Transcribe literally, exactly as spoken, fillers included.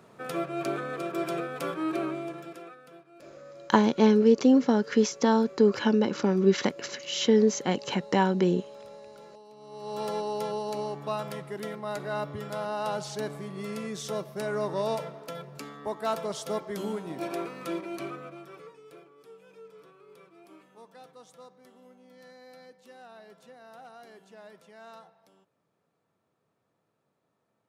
I am waiting for Crystal to come back from Reflections at Keppel Bay. Μικρή μ' αγάπη να σε φιλήσω θέλω εγώ από κάτω στο πηγούνι. Από κάτω στο πηγούνι ετσιά, ετσιά, ετσιά, ετσιά.